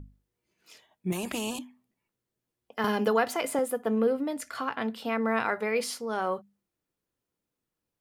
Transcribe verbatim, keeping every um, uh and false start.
Maybe. Um, the website says that the movements caught on camera are very slow.